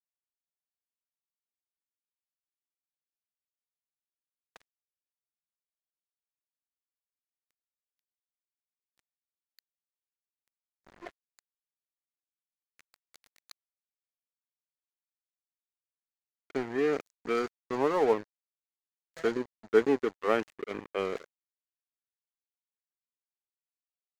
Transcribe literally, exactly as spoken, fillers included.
Yeah, there's another one. They need, they need to branch and uh,